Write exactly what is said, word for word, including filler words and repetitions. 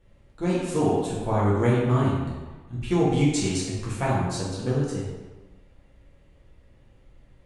Great thoughts require a great mind, and pure beauty is in profound sensibility.